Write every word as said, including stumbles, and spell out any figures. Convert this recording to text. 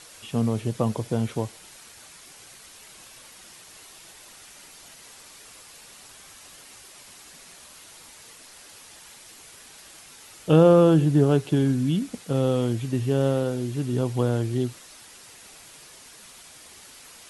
Non, j'ai pas encore fait un choix. Euh, je dirais que oui. Euh, j'ai déjà, j'ai déjà voyagé